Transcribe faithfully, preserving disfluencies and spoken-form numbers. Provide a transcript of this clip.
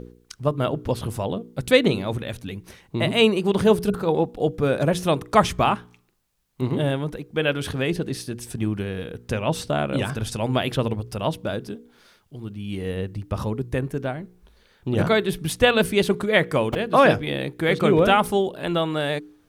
wat mij op was gevallen. Uh, twee dingen over de Efteling. Mm-hmm. Eén, uh, ik wil nog heel veel terugkomen op, op uh, restaurant Kasbah. Mm-hmm. Uh, want ik ben daar dus geweest. Dat is het vernieuwde terras daar. Ja. Of het restaurant. Maar ik zat er op het terras buiten. Onder die, uh, die pagodententen daar. Ja. Dan kan je dus bestellen via zo'n Q R-code. Hè? Dus oh, ja. dan heb je een Q R-code nieuw, op tafel. En dan uh,